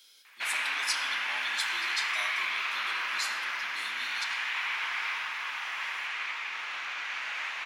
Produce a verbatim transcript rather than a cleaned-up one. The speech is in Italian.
L'effettuazione del nuovo di spesa accettato relativa all'acquisto di tutti i beni